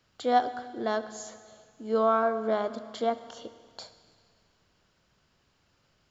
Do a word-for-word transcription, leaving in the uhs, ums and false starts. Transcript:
Jack likes your red jacket.